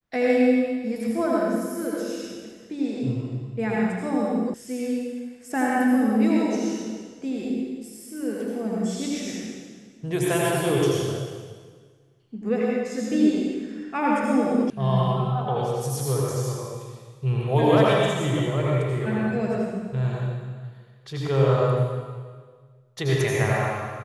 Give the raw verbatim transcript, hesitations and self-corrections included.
A 一寸四尺 ，B 两寸五 ，C 三寸六尺 ，D 四寸七尺。那就三寸六尺。不对，是 B 二寸五。哦，那我记错了，记错了。嗯，我我要给你注意，我要给你注意。嗯，这个这个简单。